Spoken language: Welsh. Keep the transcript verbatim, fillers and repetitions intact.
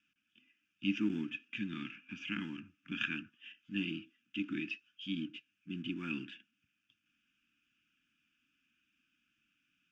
I ddod cyngor athrawon, bychan, neu digwydd hyd mynd i weld.